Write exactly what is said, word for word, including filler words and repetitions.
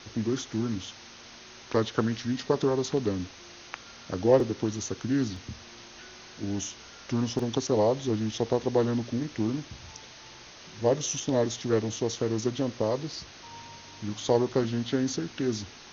com dois turnos, praticamente vinte e quatro horas rodando. Agora, depois dessa crise, os turnos foram cancelados, a gente só está trabalhando com um turno. Vários funcionários tiveram suas férias adiantadas e o que sobra para a gente é a incerteza.